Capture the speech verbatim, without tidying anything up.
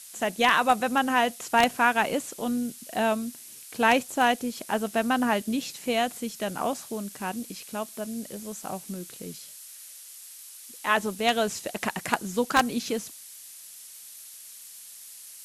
Ja, aber wenn man halt zwei Fahrer ist und ähm, gleichzeitig, also wenn man halt nicht fährt, sich dann ausruhen kann, ich glaube, dann ist es auch möglich. Also wäre es, so kann ich es